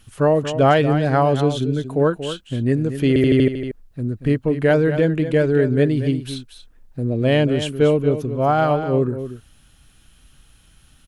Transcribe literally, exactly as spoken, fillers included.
Frogs died in the houses, in the courts, and in the field, and the people gathered them together in many heaps, and the land was filled with a vile odor.